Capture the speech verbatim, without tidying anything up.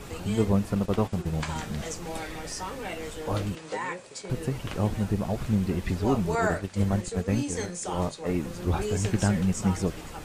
Viele wollen es dann aber doch in dem Moment nicht. Und tatsächlich auch mit dem Aufnehmen der Episoden, wo ich mir manchmal denke, oh, ey, du hast deine Gedanken jetzt nicht so